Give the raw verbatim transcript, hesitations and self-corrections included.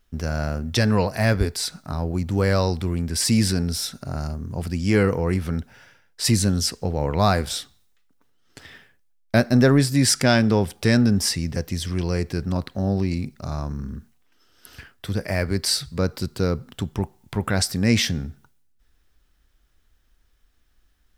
the general habits, how we dwell during the seasons um, of the year or even seasons of our lives. And, and there is this kind of tendency that is related not only um, to the habits, but to, to pro- procrastination.